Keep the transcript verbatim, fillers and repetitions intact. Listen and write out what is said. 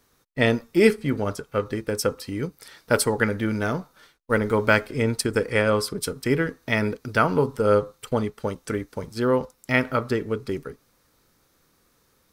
And if you want to update, that's up to you. That's what we're going to do now. We're going to go back into the A I O switch updater and download the twenty point three point zero and update with Daybreak.